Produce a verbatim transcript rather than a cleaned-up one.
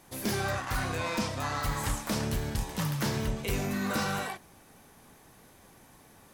Für alle was. Immer